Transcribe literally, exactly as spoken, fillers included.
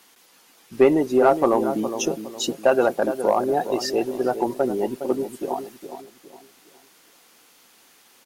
Venne girato a Long Beach, città della California e sede della compagnia di produzione.